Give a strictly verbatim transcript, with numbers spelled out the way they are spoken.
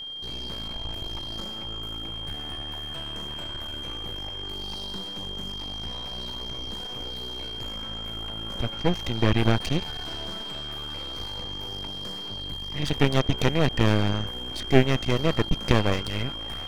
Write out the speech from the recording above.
Oke, hindari lagi. Ini skillnya tiga ini ada skillnya dia ini ada tiga kayaknya ya.